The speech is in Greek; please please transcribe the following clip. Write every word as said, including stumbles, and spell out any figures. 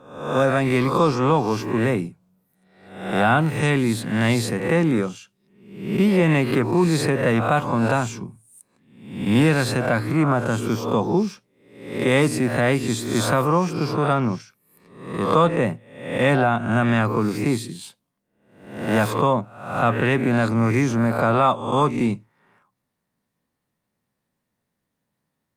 Ο Ευαγγελικός λόγος που λέει «Εάν θέλεις να είσαι τέλειος, πήγαινε και πούλησε τα υπάρχοντά σου, μοίρασε τα χρήματα στους φτωχούς και έτσι θα έχεις θησαυρό στους ουρανούς. Και τότε έλα να με ακολουθήσεις». Γι' αυτό θα πρέπει να γνωρίζουμε καλά ότι